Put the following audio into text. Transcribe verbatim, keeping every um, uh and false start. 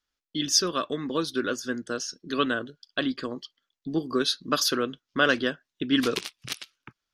Il sort à Hombros de Las Ventas, Grenade, Alicante, Burgos, Barcelone, Malaga et Bilbao.